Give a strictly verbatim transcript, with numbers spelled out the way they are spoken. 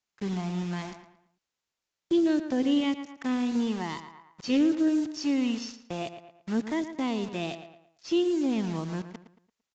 くなります。火の取り扱いには十分注意して無火災で新年を迎え